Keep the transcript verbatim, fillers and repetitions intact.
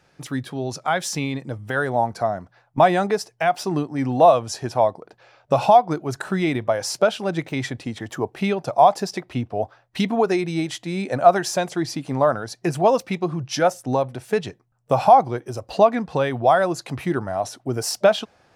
three tools I've seen in a very long time. My youngest absolutely loves his Hoglet. The Hoglet was created by a special education teacher to appeal to autistic people, people with A D H D, and other sensory-seeking learners, as well as people who just love to fidget. The Hoglet is a plug-and-play wireless computer mouse with a special